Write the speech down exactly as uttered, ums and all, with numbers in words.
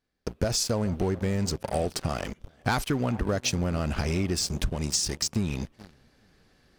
the best-selling boy bands of all time. After One Direction went on hiatus in twenty sixteen,